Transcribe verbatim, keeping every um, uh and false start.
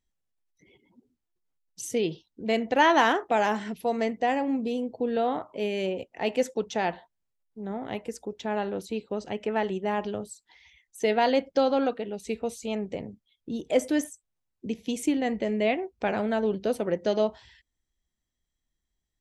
Sí, de entrada, para fomentar un vínculo, eh, hay que escuchar, ¿no? Hay que escuchar a los hijos, hay que validarlos. Se vale todo lo que los hijos sienten. Y esto es difícil de entender para un adulto, sobre todo